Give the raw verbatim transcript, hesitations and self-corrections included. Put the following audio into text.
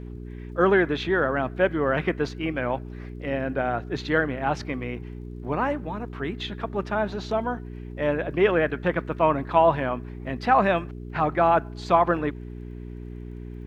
Earlier this year, around February, I get this email, and uh, it's Jeremy asking me, would I want to preach a couple of times this summer? And immediately I had to pick up the phone and call him and tell him how God sovereignly